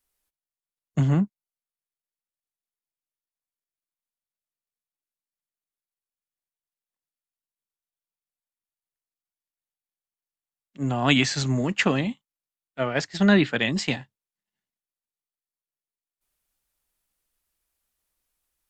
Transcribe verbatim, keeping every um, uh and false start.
Ujú. No, y eso es mucho, ¿eh? La verdad es que es una diferencia.